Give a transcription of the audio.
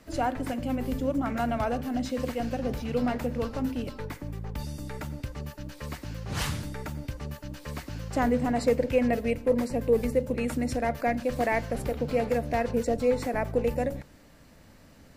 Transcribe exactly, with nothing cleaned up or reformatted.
चार की संख्या में थे चोर। मामला नवादा थाना क्षेत्र के अंतर्गत जीरो माइल पेट्रोल पंप की है। चांदी थाना क्षेत्र के नरवीरपुर मुसहटोली से पुलिस ने शराब कांड के फरार तस्कर को किया गिरफ्तार, भेजा जेल। शराब को लेकर